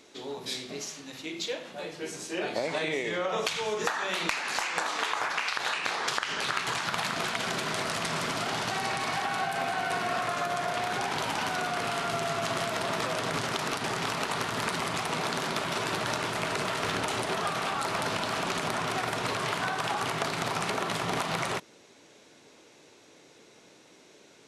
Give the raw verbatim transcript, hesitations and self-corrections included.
All very best in the future. Thanks, Mister Six. Thank, Thank you. you. I look forward to seeing you.